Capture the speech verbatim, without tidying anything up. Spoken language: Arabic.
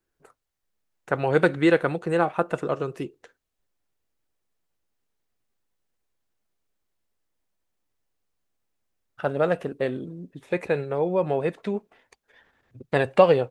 كان موهبة كبيرة، كان ممكن يلعب حتى في الأرجنتين. خلي بالك ال- ال- الفكرة ان هو موهبته كانت طاغية.